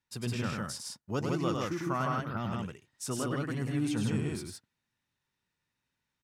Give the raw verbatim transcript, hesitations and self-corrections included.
of insurance. Whether you love true crime or comedy, celebrity interviews or news,